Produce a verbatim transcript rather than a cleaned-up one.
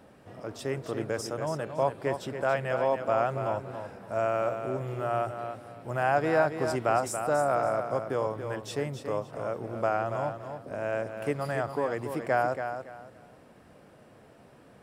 Al centro di Bessanone poche città in Europa hanno uh, un, un'area così vasta uh, proprio nel centro uh, urbano uh, che non è ancora edificata.